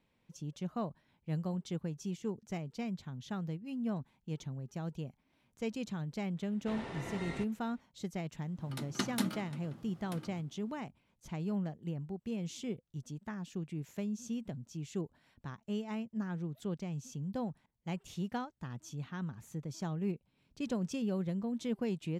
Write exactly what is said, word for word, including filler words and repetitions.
及之后，人工智慧技术在战场上的运用也成为焦点。在这场战争中，以色列军方是在传统的巷战还有地道战之外，采用了脸部辨识以及大数据分析等技术，把 A I 纳入作战行动，来提高打击哈马斯的效率。这种借由人工智慧决